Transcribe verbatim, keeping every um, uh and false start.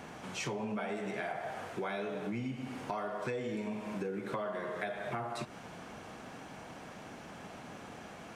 shown by the app while we are playing the recorder at particular